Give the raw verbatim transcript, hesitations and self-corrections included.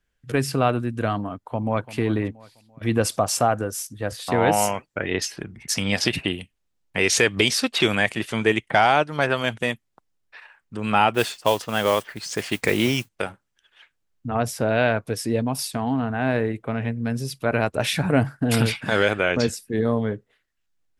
para esse lado de drama, como aquele Vidas Passadas. Já assistiu esse? Nossa, esse sim, assisti. Esse é bem sutil, né? Aquele filme delicado, mas ao mesmo tempo, do nada, solta um negócio que você fica, eita. Nossa, é, e emociona, né? E quando a gente menos espera, já tá chorando É com verdade. esse filme.